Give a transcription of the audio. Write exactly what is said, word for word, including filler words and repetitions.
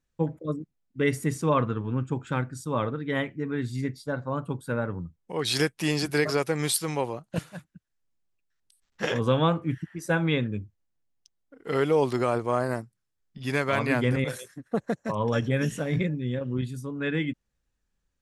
Çok fazla bestesi vardır bunun. Çok şarkısı vardır. Genellikle böyle jiletçiler falan çok sever bunu. O jilet deyince direkt zaten Müslüm Baba. O zaman üç iki sen mi yendin? Öyle oldu galiba, aynen. Yine ben Abi yendim. gene vallahi gene sen yendin ya. Bu işin sonu nereye gitti?